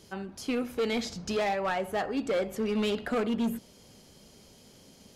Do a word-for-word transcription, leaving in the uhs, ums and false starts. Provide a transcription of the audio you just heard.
Um, two finished D I Ys that we did. So we made Cody these